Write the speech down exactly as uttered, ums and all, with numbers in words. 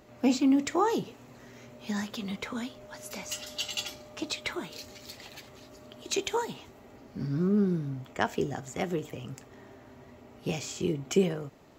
Where's your new toy? You like your new toy? What's this? Get your toy. Get your toy. Mmm, Guffy loves everything. Yes, you do.